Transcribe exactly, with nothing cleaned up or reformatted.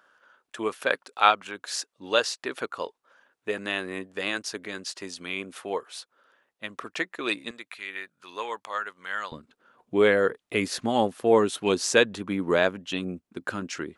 to effect objects less difficult than an advance against his main force, and particularly indicated the lower part of Maryland, where a small force was said to be ravaging the country.